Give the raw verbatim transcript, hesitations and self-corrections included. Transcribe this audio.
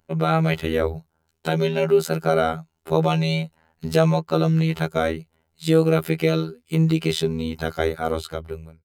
बा मायथाइयाव तामिलनाडु सरकारा भवानी जामक्कलमनि थाखाय जिअग्राफिकेल इन्डिकेशननि थाखाय आरज गाबदोंमोन।